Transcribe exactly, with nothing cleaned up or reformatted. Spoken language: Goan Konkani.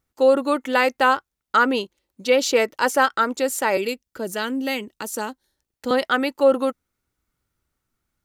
कोरगूट लायता आमी जें शेत आसा आमचे सायडीक खजान लँड आसा थंय आमी कोरगूट